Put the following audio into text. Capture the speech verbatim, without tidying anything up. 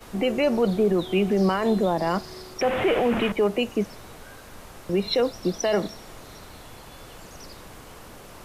दिव्य बुद्धि रूपी विमान द्वारा सबसे ऊंची चोटी की विश्व की सर्व